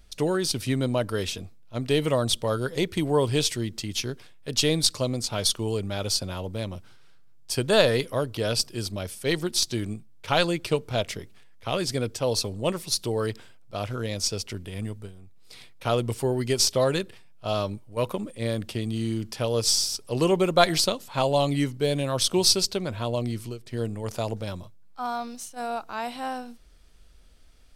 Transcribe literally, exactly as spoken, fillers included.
Stories of Human Migration. I'm David Arnsparger, A P World History teacher at James Clemens High School in Madison, Alabama. Today, our guest is my favorite student, Kylie Kilpatrick. Kylie's going to tell us a wonderful story about her ancestor, Daniel Boone. Kylie, before we get started, um, welcome, and can you tell us a little bit about yourself, how long you've been in our school system, and how long you've lived here in North Alabama? Um, so I have